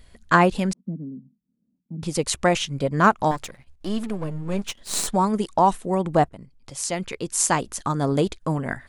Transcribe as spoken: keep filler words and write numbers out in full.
eyed him steadily, and his expression did not alter even when Wrench swung the off-world weapon to center its sights on the late owner.